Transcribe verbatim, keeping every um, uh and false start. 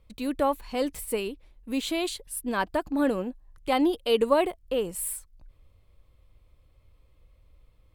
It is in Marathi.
इन्स्टिट्यूट ऑफ हेल्थचे विशेष स्नातक म्हणून त्यांनी एडवर्ड एस.